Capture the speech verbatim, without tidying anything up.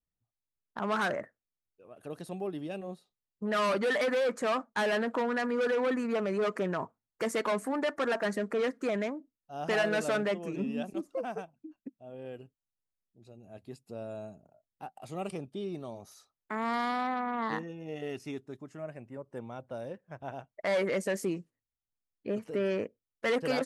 Vamos a ver. Creo que son bolivianos. No, yo le- de hecho, hablando con un amigo de Bolivia, me dijo que no, que se confunde por la canción que ellos tienen, pero Ajá, no del son de lamento aquí. boliviano. A ver, o sea, aquí está. Ah, son argentinos. Ah, Eh, si te escucho un argentino, te mata, ¿eh? eh, eso sí. Te- Este, pero es que yo ¿Será?